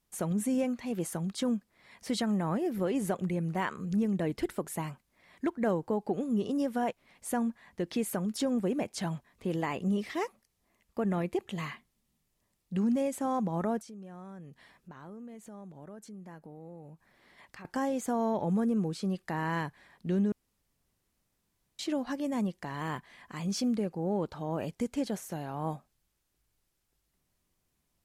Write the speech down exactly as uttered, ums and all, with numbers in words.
sống riêng thay vì sống chung. Soo-jung nói với giọng điềm đạm nhưng đầy thuyết phục rằng lúc đầu cô cũng nghĩ như vậy, xong từ khi sống chung với mẹ chồng thì lại nghĩ khác. Cô nói tiếp là 눈에서 멀어지면 마음에서 멀어진다고. 가까이서 어머님 모시니까 눈으로 수시로 확인하니까 안심되고 더 애틋해졌어요.